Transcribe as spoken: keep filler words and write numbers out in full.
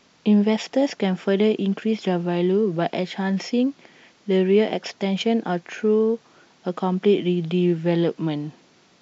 investors can further increase their value by enhancing the rear extension or through A complete redevelopment